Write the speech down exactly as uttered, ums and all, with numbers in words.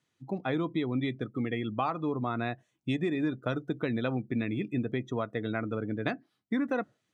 ஐரோப்பிய ஒன்றியத்திற்கும் இடையில் பாரதூரமான எதிர் எதிர் கருத்துக்கள் நிலவும் பின்னணியில் இந்த பேச்சுவார்த்தைகள் நடந்து வருகின்றன. இருதரப்பு